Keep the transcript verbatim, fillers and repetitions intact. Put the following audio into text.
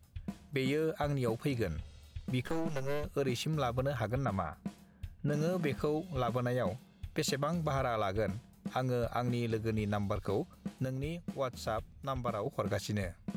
बेयो आंनियाव फैगोन। बिखौ नोङो ओरैसिम लाबोनो हागोन नामा? नोङो बेखौ लाबोनायाव बेसेबां भारा लागोन? आङो आंनि लोगोनि नाम्बारखौ नोंनि वाट्सएप नाम्बाराव हरगासिनो।